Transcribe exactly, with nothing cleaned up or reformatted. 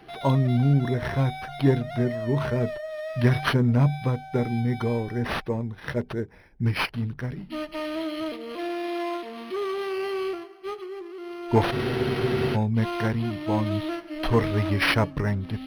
آن نور خط گرد رخت گرچه نبود در نگارستان خط مشکین غریب. گفت نام غریبان طره شبرنگ